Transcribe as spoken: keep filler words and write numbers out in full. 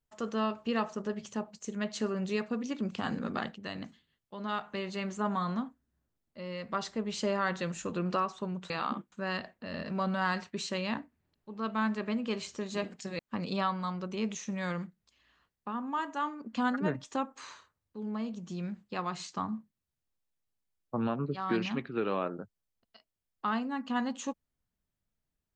haftada bir haftada bir kitap bitirme challenge'ı yapabilirim kendime belki de hani ona vereceğim zamanı e, başka bir şeye harcamış olurum daha somut ya ve e, manuel bir şeye. Bu da bence beni geliştirecektir hani iyi anlamda diye düşünüyorum. Ben madem kendime bir Yani, kitap bulmaya gideyim yavaştan tamamdır. yani. Görüşmek üzere o halde. Aynen kendine çok